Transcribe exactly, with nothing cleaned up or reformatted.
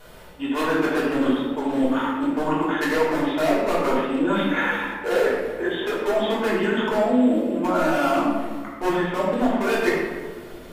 E nós entendemos como um público que seria alcançado com as vacinas, é, eles foram surpreendidos com uma posição que não foi adequada.